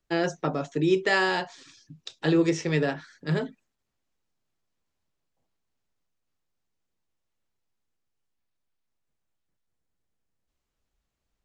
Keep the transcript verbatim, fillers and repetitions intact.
papas fritas, algo que se me da. Ajá.